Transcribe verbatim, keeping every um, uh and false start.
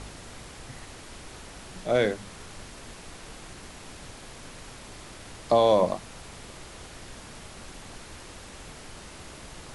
ايوه. اه.